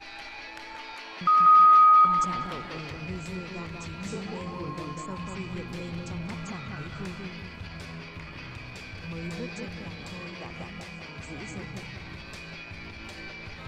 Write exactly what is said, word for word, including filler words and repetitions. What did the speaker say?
Tâm trạng cậu ở như dưa đang chín rung lên hồi đầu sông Di hiện lên trong mắt chẳng thấy vui. Mới bước chân vào thôi đã đã dữ dội.